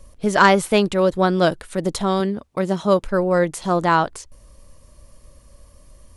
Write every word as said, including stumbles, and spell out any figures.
His eyes thanked her with one look for the tone or the hope her words held out.